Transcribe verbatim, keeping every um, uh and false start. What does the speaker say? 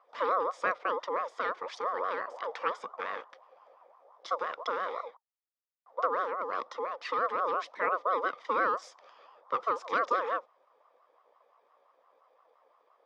pain and suffering to myself for so long and trace it back to that day. The way I relate to my children, there's part of me that feels, that feels guilty of